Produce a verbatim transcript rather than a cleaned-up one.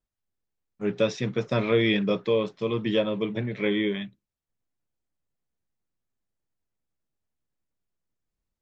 Ahorita siempre están reviviendo a todos, todos los villanos vuelven y reviven.